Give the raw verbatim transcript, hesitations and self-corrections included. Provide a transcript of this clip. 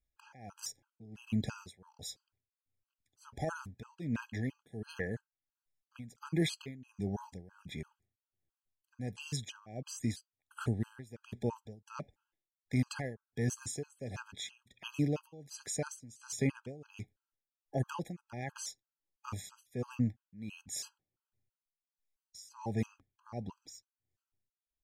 paths leading to those roles. So part of building that dream career means understanding the world around you. And that these jobs, these careers that people have built up, the entire businesses that have achieved any level of success and sustainability are built on the backs of fulfilling needs, solving problems.